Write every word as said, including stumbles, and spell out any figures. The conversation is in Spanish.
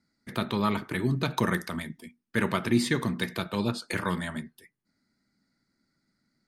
contesta todas las preguntas correctamente, pero Patricio contesta todas erróneamente.